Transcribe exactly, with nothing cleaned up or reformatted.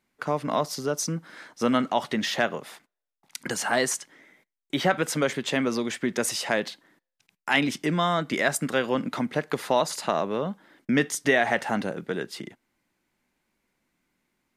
kaufen auszusetzen, sondern auch den Sheriff. Das heißt, ich habe jetzt zum Beispiel Chamber so gespielt, dass ich halt eigentlich immer die ersten drei Runden komplett geforst habe mit der Headhunter-Ability.